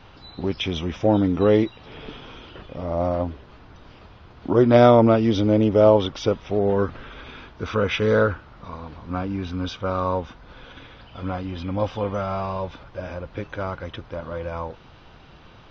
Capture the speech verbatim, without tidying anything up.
which is reforming great. Uh, right now I'm not using any valves except for the fresh air. Um, I'm not using this valve. I'm not using the muffler valve. That had a pitcock. I took that right out.